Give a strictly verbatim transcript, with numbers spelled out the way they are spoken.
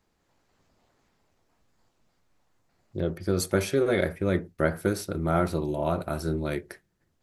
Yeah, because especially like I feel like breakfast it matters a lot, as in like